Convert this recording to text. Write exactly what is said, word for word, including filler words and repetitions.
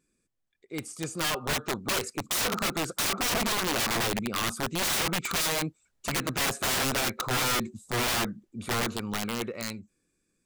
it's just not worth the risk. If I were the Clippers, I'm probably going the other way, to be honest with you. I would be trying to get the best value that I could for George and Leonard, and